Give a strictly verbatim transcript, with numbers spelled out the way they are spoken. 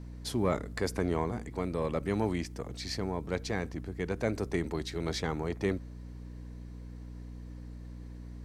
sua castagnola, e quando l'abbiamo visto ci siamo abbracciati perché da tanto tempo che ci conosciamo, ai tempi